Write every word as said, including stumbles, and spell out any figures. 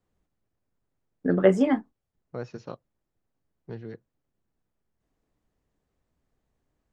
Le Brésil? Ouais, c'est ça. Bien joué.